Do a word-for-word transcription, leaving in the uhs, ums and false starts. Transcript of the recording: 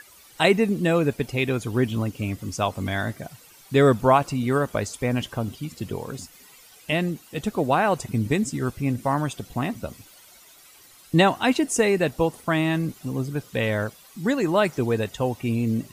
I didn't know that potatoes originally came from South America. They were brought to Europe by Spanish conquistadors, and it took a while to convince European farmers to plant them. Now, I should say that both Fran and Elizabeth Bear really liked the way that Tolkien